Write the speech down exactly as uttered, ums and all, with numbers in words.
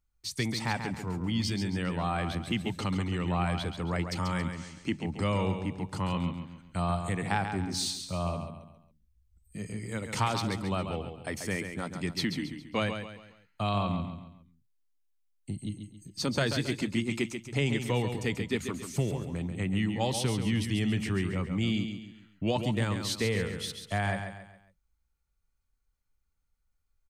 things happen for a reason in their lives, and people come into your lives at the right time. People go, people come, uh, and it happens uh, at a cosmic level, I think, not to get too deep. But um, sometimes it could be, it could, paying it forward could take a different form. And, and you also use the imagery of me walking down the stairs at